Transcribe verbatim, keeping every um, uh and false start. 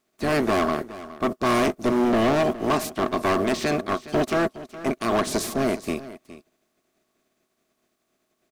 very valid, but by the moral luster of our mission, our culture, and our society.